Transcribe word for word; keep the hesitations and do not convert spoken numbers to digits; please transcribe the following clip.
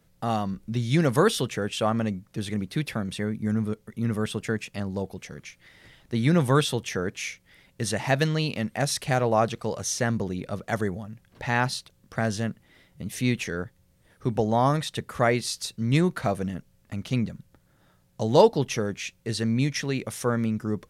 Um, the universal church, so I'm gonna. There's going to be two terms here: uni- universal church and local church. The universal church is a heavenly and eschatological assembly of everyone, past, present, and future, who belongs to Christ's new covenant and kingdom. A local church is a mutually affirming group